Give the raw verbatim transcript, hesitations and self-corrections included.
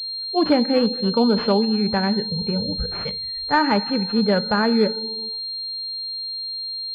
目前可以提供的收益率大概是 百分之五点五， 大家还记不记得八月